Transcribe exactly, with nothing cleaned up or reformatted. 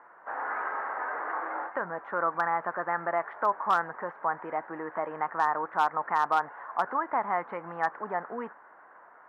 Tömött sorokban álltak az emberek Stockholm központi repülőterének várócsarnokában. A túlterheltség miatt ugyan új